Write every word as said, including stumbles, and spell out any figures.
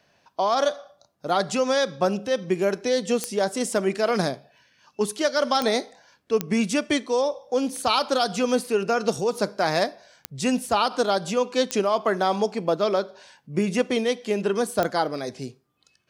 और राज्यों में बनते बिगड़ते जो सियासी समीकरण है उसकी अगर माने तो बीजेपी को उन सात राज्यों में सिरदर्द हो सकता है जिन सात राज्यों के चुनाव परिणामों की बदौलत बीजेपी ने केंद्र में सरकार बनाई थी।